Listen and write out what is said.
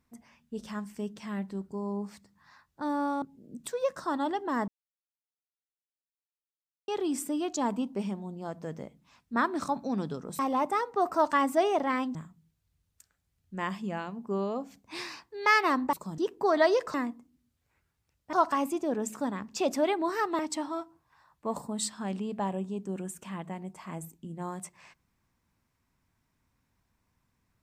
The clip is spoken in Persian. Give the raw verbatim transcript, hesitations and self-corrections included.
یکم فکر کرد و گفت توی کانال مد یه ریسه جدید بهمون یاد داده. من میخوام اونو درست. بلدم با کاغذای رنگ. مهیام گفت منم بس کن. یک گلای کند. کاغذی درست کنم. چطوره محمد بچه ها؟ با خوشحالی برای درست کردن تزیینات